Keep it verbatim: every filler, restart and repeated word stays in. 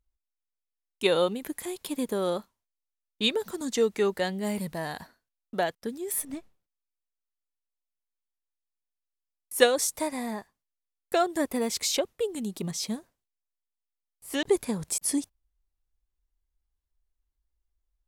興味深いけれど、今この状況を考えればバッドニュースね。そうしたら今度新しくショッピングに行きましょう。すべて落ち着いて